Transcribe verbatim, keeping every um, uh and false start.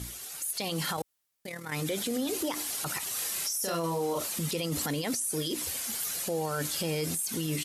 Staying healthy, clear-minded, you mean? Yeah. Okay. So getting plenty of sleep. For kids, we usually